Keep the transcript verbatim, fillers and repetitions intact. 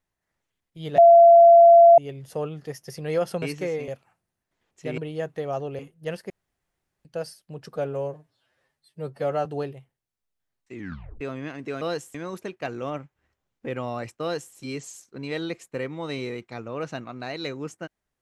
Y la y el sol, este, si no llevas un sí, sí, sí. ya no brilla, te va a doler. Ya no es que sientas mucho calor, sino que ahora duele. Sí, digo, a, mí, digo, todo es, a mí me gusta el calor, pero esto sí es un nivel extremo de, de calor, o sea, no, a nadie le gusta.